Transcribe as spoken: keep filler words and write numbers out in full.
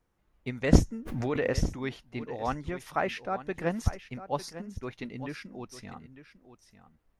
Im Westen wurde es durch den Oranje-Freistaat begrenzt, im Osten durch den Indischen Ozean.